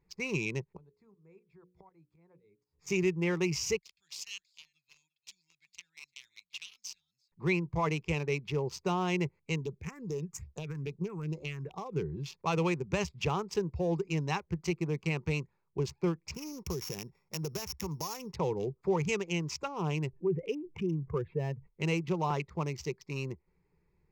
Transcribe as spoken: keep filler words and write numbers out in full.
seen when the two major party candidates ceded nearly six percent of the vote to Libertarian Eric Johnson, Green Party candidate Jill Stein, Independent Evan McMillan, and others. By the way, the best Johnson polled in that particular campaign was thirteen percent, and the best combined total for him and Stein was eighteen percent in a July twenty sixteen